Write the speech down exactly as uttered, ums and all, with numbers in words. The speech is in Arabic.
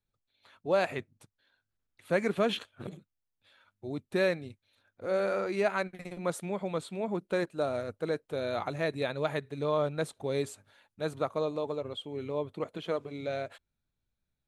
واحد فاجر فشخ، والتاني آه يعني مسموح ومسموح، والتالت لا، التالت آه على الهادي يعني، واحد اللي هو الناس كويسة، ناس بتاع قال الله وقال الرسول، اللي هو بتروح تشرب